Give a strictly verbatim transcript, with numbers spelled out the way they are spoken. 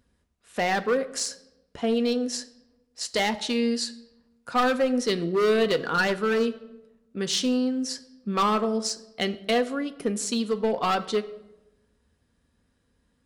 fabrics, paintings, statues, carvings in wood and ivory, machines, models, and every conceivable object